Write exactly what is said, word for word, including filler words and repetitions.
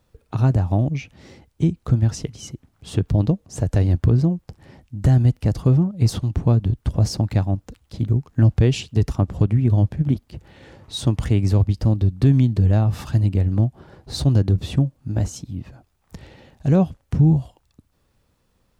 Radarange est commercialisé. Cependant, sa taille imposante d'un mètre quatre-vingts et son poids de trois cent quarante kilos l'empêchent d'être un produit grand public. Son prix exorbitant de deux mille dollars freine également son adoption massive. Alors, pour